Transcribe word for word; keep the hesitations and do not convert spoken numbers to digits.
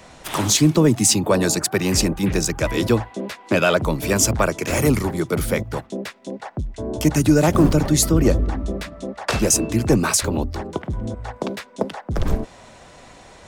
Con ciento veinticinco años de experiencia en tintes de cabello, me da la confianza para crear el rubio perfecto, que te ayudará a contar tu historia y a sentirte más como tú.